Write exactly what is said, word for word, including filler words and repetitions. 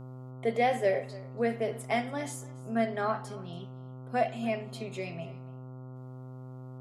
The desert, with its endless monotony, put him to dreaming.